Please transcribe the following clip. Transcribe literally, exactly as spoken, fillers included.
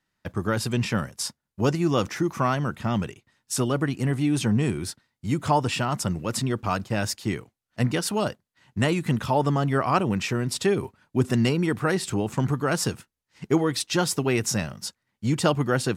At Progressive Insurance, whether you love true crime or comedy, celebrity interviews or news, you call the shots on what's in your podcast queue. And guess what? Now you can call them on your auto insurance too with the Name Your Price tool from Progressive. It works just the way it sounds. You tell Progressive